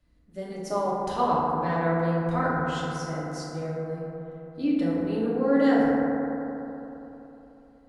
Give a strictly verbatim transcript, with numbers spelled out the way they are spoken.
Then it's all talk about our being partners, she said severely. You don't mean a word of it.